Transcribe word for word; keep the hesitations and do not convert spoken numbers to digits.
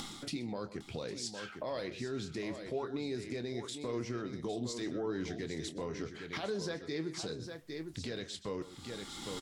Team Marketplace. All right, here's Dave Portnoy is getting exposure. The Golden State Warriors are getting exposure. How does Zach Davidson get exposed? Get exposed?